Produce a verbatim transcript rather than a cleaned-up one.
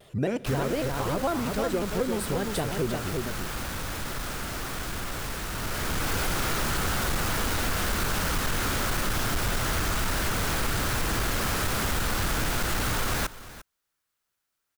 મેં ક્યારે આવા મીઠા જામફળનો સ્વાદ ચાખ્યો નથી.